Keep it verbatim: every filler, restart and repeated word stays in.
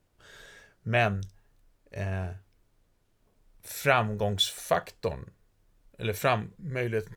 Men eh, framgångsfaktorn eller fram, möjligheten